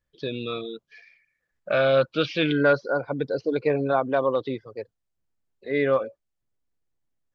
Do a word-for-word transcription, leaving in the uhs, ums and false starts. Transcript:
ما آه، اتصل أسأل حبة أسئلة كده، نلعب لعبة لطيفة كده. إيه رأيك؟